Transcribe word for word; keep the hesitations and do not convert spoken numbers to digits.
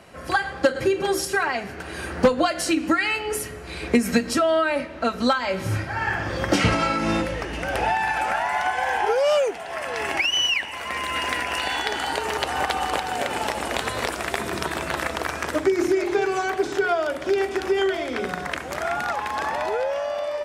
reflect the people's strife, but what she brings is the joy of life. The B C Fiddle Orchestra, Kia Kadiri.